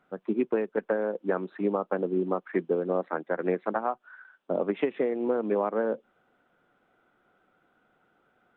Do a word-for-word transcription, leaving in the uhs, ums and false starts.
කිහිපයකට යම් සීමා පැනවීමක් සිද්ධ වෙනවා සංචරණය සඳහා. විශේෂයෙන්ම මෙවර